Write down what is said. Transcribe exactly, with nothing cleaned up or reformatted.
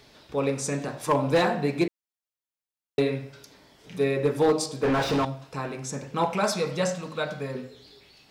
polling center. From there, they get the, the, the votes to the national tallying center. Now, class, we have just looked at the